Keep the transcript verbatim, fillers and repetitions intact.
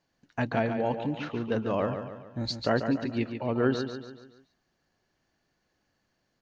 A guy walking through the door and starting to give orders